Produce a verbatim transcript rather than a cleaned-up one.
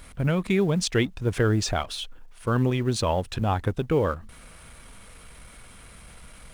Pinocchio went straight to the fairy's house, firmly resolved to knock at the door.